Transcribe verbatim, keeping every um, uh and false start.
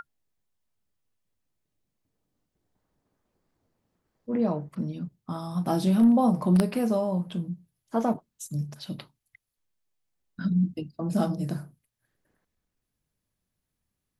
코리아 오픈이요. 아, 나중에 한번 검색해서 좀 찾아보겠습니다, 저도. 네, 감사합니다.